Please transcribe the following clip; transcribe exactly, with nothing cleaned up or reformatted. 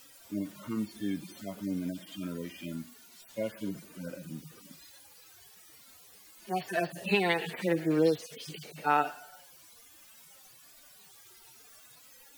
when it comes to discipling the next generation, especially with the threat of indifference? Yes, as a parent, I could be really strategic about